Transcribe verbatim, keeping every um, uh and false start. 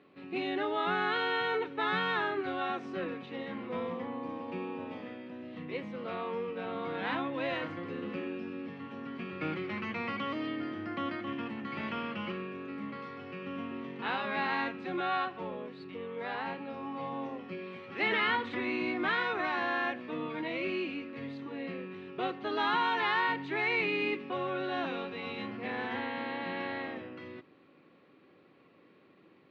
You know one to find, though I'm searching more. It's a long gone out west blues. I'll ride till my horse can ride no more. Then I'll trade my ride for an acre square. But the lot I trade for loving kind.